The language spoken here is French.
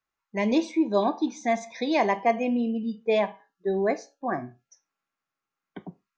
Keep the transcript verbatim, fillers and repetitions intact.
L'année suivante, il s'inscrit à l'Académie militaire de West Point.